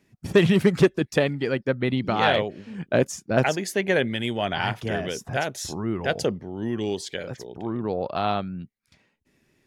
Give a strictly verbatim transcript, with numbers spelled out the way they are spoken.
They didn't even get the ten, get like the mini buy. Yeah, that's that's at least they get a mini one after, guess, but that's, that's brutal. That's a brutal schedule. That's brutal. Um,